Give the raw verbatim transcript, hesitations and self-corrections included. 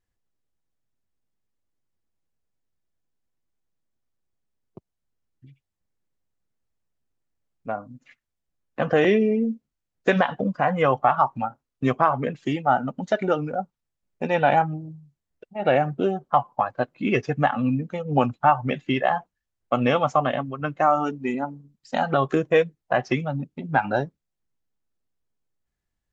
Vâng. Em thấy trên mạng cũng khá nhiều khóa học mà, nhiều khóa học miễn phí mà nó cũng chất lượng nữa. Thế nên là em thế là em cứ học hỏi thật kỹ ở trên mạng những cái nguồn khóa học miễn phí đã. Còn nếu mà sau này em muốn nâng cao hơn thì em sẽ đầu tư thêm tài chính vào những cái mảng đấy.